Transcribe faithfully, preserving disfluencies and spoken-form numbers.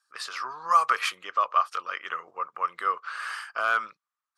this is rubbish and give up after like, you know, one, one go. Um,